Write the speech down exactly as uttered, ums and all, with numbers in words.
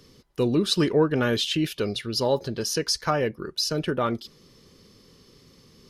The loosely organized chiefdoms resolved into six kaya groups centered on